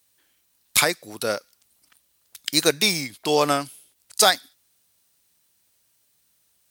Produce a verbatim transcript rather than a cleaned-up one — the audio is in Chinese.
台股的一个利多呢，在